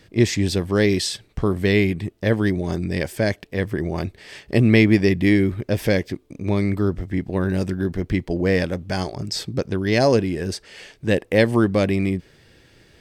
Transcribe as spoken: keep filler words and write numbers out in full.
issues of race pervade everyone. They affect everyone. And maybe they do affect one group of people or another group of people way out of balance. But the reality is that everybody needs